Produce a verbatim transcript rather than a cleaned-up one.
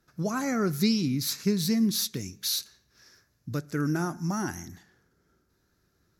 Why are these his instincts, but they're not mine?